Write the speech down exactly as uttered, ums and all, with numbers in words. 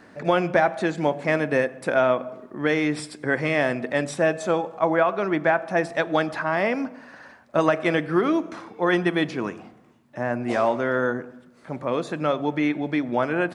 One baptismal candidate uh, raised her hand and said, so are we all going to be baptized at one time, uh, like in a group or individually? And the elder composed said, no, we'll be, we'll be one at a